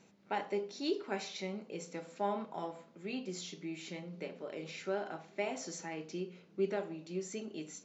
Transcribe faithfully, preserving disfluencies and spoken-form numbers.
But the key question is the form of redistribution that will ensure a fair society without reducing its